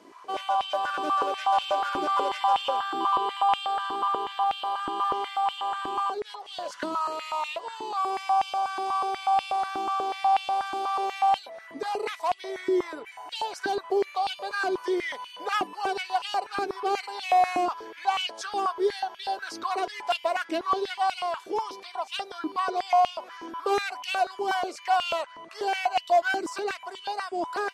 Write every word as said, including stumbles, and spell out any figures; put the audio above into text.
de Rafa Mir desde el punto de penalti. No puede llegar Dani Barrio. La echó bien, bien escoradita para que no llegara justo rozando el palo. Marca el Huesca. Quiere comerse la primera bocada.